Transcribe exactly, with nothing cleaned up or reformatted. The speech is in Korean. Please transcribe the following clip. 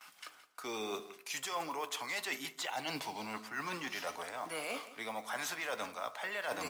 그 규정으로 정해져 있지 않은 부분을 불문율이라고 해요. 네. 우리가 뭐 관습이라든가 판례라든가